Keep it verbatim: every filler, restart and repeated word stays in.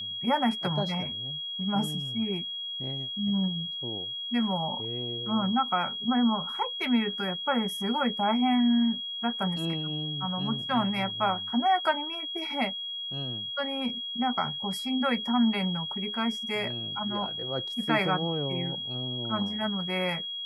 嫌な人あ、もね、確かにね。いますし、うん。ねえ、うん。そでう。も、うん、ええ、なんか、まあでも入ってみるとやっぱりすごい大変だったんでうすけど、あん、の、うん、もちろんね、うん、うん、うやっぱん。華やかに見えて、うん。本当になんかこうしんどい鍛錬の繰り返しで、うん。いや、ああの、れはき舞台がっついと思うよ。ていう感じなうん。ので、